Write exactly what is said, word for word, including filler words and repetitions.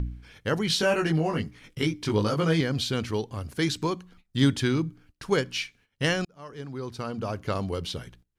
Every Saturday morning, eight to eleven a m Central on Facebook, YouTube, Twitch, and our in wheel time dot com website.